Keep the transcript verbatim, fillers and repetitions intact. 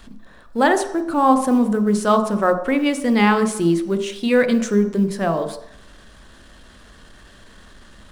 Let us recall some of the results of our previous analyses, which here intrude themselves.